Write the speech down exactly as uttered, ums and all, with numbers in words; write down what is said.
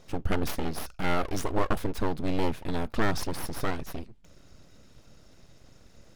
through premises uh, is that we're often told we live in a classless society.